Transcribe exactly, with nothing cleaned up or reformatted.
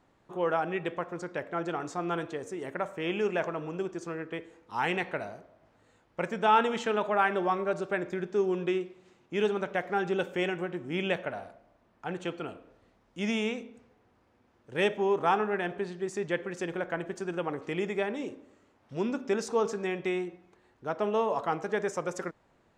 కూడా అన్ని డిపార్ట్మెంట్స్ టెక్నాలజీని అనుసంధానం చేసి ఎక్కడ ఫెయిల్యూర్ లేకుండా ముందుకు తీసుకున్నటువంటి ఆయన ఎక్కడ ప్రతి దాని విషయంలో కూడా ఆయన వంగ చూపి ఆయన తిడుతూ ఉండి ఈరోజు మన టెక్నాలజీలో ఫెయిల్ అయినటువంటి వీళ్ళు ఎక్కడ అని చెప్తున్నారు. ఇది రేపు రానున్నటువంటి ఎంపీసీటీసీ జెడ్పీటీసీ ఎన్నికల్లో కనిపించదు మనకు తెలియదు. కానీ ముందుకు తెలుసుకోవాల్సింది ఏంటి, గతంలో ఒక అంతర్జాతీయ సదస్సు